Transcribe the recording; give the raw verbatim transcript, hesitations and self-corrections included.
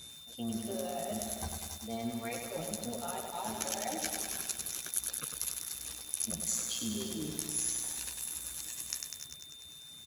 Looking good. Then we're going to add our mixed cheese.